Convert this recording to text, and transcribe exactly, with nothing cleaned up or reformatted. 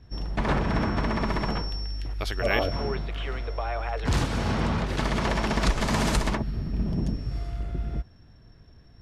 That's a grenade. Four is securing the biohazard.